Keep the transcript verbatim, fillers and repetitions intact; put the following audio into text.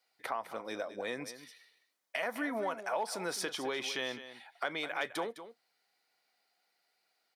confidently that wins. Everyone else in this situation, I mean, I don't